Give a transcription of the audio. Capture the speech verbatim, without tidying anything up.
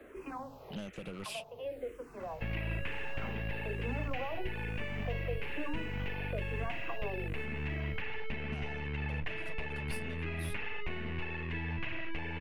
No, pero pues... a la siguiente sociedad. En primer lugar, pertenecemos a la sociedad anónima.